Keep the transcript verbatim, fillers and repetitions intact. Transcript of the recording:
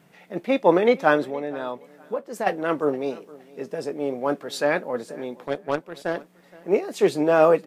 And people many times want to know, what does that number mean? Is, does it mean one percent or does it mean zero point one percent? And the answer is no, it,